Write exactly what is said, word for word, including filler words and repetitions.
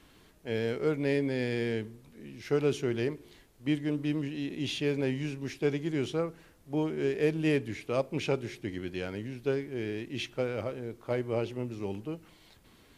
Ee, örneğin e, şöyle söyleyeyim, bir gün bir iş yerine yüz müşteri giriyorsa bu elliye düştü, altmışa düştü gibiydi. Yani yüzde iş kaybı hacmimiz oldu.